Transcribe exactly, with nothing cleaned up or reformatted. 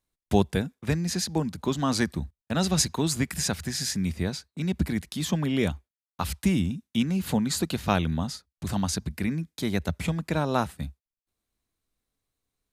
Πότε δεν είσαι συμπονητικός μαζί του. Ένας βασικός δείκτης αυτής της συνήθειας είναι η επικριτική σου ομιλία. Αυτή είναι η φωνή στο κεφάλι μας που θα μας επικρίνει και για τα πιο μικρά λάθη.